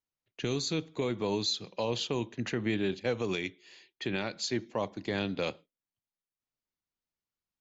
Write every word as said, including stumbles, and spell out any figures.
Joseph Goebbels also contributed heavily to Nazi propaganda.